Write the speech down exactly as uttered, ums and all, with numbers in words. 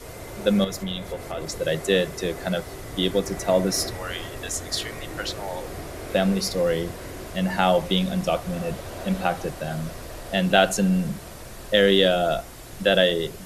the most meaningful projects that I did, to kind of be able to tell this story, this extremely personal family story, and how being undocumented impacted them. And that's an area that I